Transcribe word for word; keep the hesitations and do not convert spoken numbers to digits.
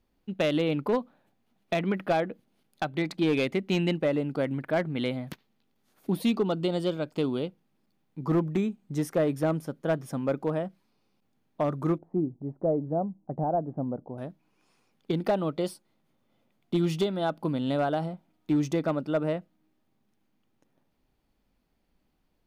पहले इनको admit card update किए गए थे, तीन दिन पहले इनको एडमिट कार्ड मिले हैं। उसी को मद्देनज़र रखते हुए ग्रुप डी जिसका एग्ज़ाम सत्रह दिसंबर को है और ग्रुप सी जिसका एग्ज़ाम अठारह दिसंबर को है, इनका नोटिस ट्यूसडे में आपको मिलने वाला है। ट्यूसडे का मतलब है